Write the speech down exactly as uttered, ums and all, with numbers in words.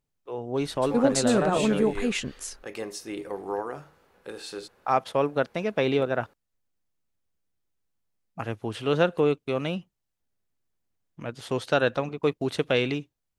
तो वही solve Who wants करने to know लग रहा about one of show your you patients? against the Aurora. This is आप सॉल्व करते हैं क्या पहली वगैरह? अरे पूछ लो सर, कोई क्यों नहीं। मैं तो सोचता रहता हूँ कि कोई पूछे पहली।